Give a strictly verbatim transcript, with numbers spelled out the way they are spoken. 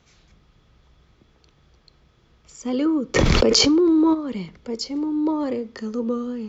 салют почему море почему море голубое